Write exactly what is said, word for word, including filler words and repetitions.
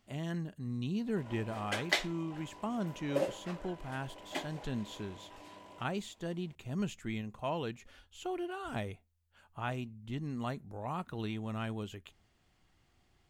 And neither did I to respond to simple past sentences. I studied chemistry in college, so did I. I didn't like broccoli when I was a kid.